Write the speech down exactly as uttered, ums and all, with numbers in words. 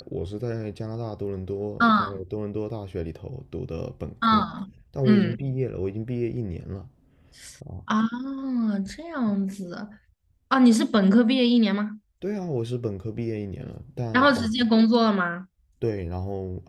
我是在加拿大多伦多，在嗯多伦多大学里头读的本科，嗯但我已经嗯毕业了，我已经毕业一年了。啊，啊，这样子啊，你是本科毕业一年吗？对啊，我是本科毕业一年了，但然后直接工作了吗？对，然后